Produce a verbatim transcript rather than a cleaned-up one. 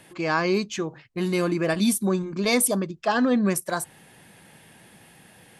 que ha hecho el neoliberalismo inglés y americano en nuestras